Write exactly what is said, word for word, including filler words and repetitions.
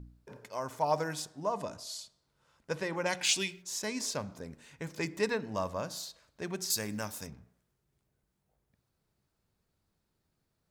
our fathers love us, that they would actually say something. If they didn't love us, they would say nothing.